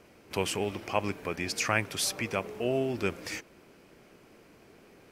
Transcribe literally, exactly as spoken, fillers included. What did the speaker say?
Also, all the public bodies trying to speed up all the